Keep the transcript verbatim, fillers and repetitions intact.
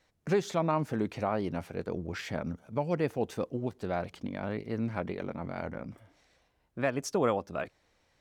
Ryssland anföll Ukraina för ett år sedan. Vad har det fått för återverkningar i den här delen av världen? Väldigt stora återverkningar.